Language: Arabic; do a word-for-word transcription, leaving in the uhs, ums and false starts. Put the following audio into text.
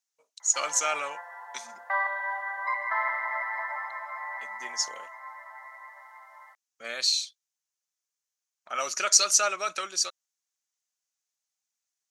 سؤال سهل اهو. اديني سؤال. ماشي، انا قلت لك سؤال سهل بقى، انت قول لي سؤال.